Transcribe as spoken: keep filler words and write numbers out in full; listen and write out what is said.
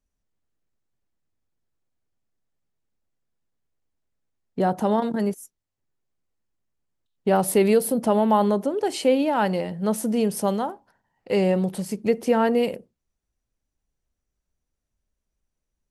Ya tamam hani s- ya seviyorsun tamam anladım da şey yani nasıl diyeyim sana e, motosiklet yani